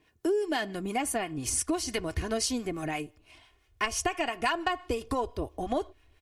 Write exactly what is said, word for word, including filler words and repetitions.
ウーマンの皆さんに少しでも楽しんでもらい、明日から頑張っていこうと思って